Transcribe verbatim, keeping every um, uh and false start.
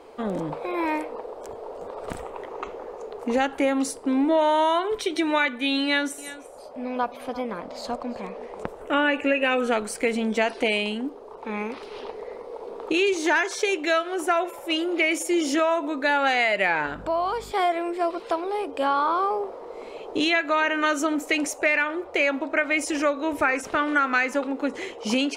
É. Já temos um monte de moedinhas. Não dá pra fazer nada, só comprar. Ai, que legal os jogos que a gente já tem. É. E já chegamos ao fim desse jogo, galera. Poxa, era um jogo tão legal. E agora nós vamos ter que esperar um tempo pra ver se o jogo vai spawnar mais alguma coisa. Gente,